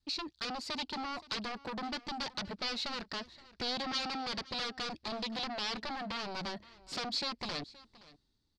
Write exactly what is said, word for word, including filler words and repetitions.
അനുസരിക്കുമോ അതോ കുടുംബത്തിന്റെ അഭിഭാഷകർക്ക് തീരുമാനം നടപ്പിലാക്കാൻ എന്തെങ്കിലും മാർഗമുണ്ടോ എന്നത് സംശയത്തിലാണ്.